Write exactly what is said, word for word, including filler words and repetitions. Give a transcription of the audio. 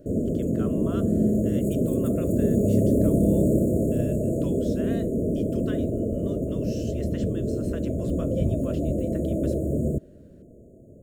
czynnikiem gamma i to naprawdę mi się czytało dobrze i tutaj no, no już jesteśmy w zasadzie pozbawieni właśnie tej takiej bez